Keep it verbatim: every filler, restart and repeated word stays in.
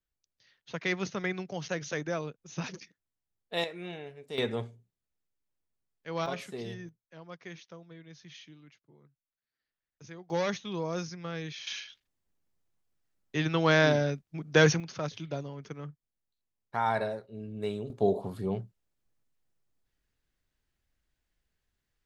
Só que aí você também não consegue sair dela, sabe? É, hum, entendo. Eu Pode acho ser. que é uma questão meio nesse estilo, tipo. Assim, eu gosto do Ozzy, mas ele não Hum, é. Deve ser muito fácil de lidar, não, entendeu? Cara, nem um pouco, viu?